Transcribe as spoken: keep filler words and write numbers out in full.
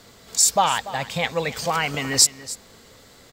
spot. I can't really climb in this